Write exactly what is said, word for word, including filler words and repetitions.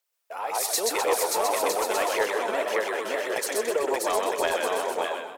I still get overwhelmed more than I care to admit. I still get overwhelmed when